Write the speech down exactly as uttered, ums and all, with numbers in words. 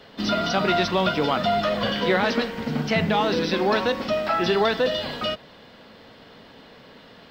Somebody just loaned you one. Your husband? ten dollars. Is it worth it? Is it worth it?